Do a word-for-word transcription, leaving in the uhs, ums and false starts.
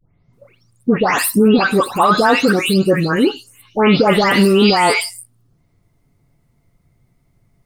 Does that mean you have to apologize for making good money? And does that mean that